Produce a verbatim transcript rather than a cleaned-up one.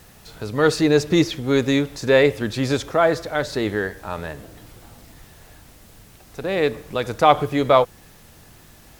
His mercy and His peace be with you today through Jesus Christ, our Savior. Amen. Today I'd like to talk with you about